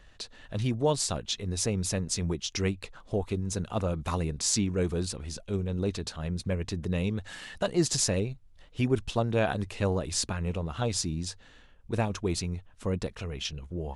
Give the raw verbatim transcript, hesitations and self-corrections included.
and he was such in the same sense in which Drake, Hawkins, and other valiant sea rovers of his own and later times merited the name. That is to say, he would plunder and kill a Spaniard on the high seas without waiting for a declaration of war.